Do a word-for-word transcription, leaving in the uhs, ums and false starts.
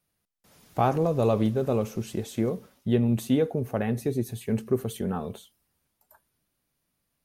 Parla de la vida de l'associació i anuncia conferències i sessions professionals.